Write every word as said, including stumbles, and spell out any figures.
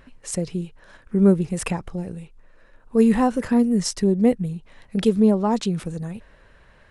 said he, removing his cap politely. "Will you have the kindness to admit me, and give me a lodging for the night?"